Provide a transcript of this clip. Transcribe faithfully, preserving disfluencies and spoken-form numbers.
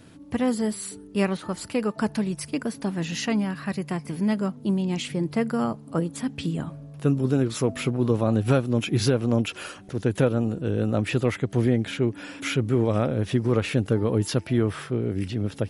prezes Jarosławskiego Katolickiego Stowarzyszenia Charytatywnego imienia Świętego Ojca Pio. Ten budynek został przebudowany wewnątrz i zewnątrz. Tutaj teren nam się troszkę powiększył. Przybyła figura Świętego Ojca Pio, widzimy w takiej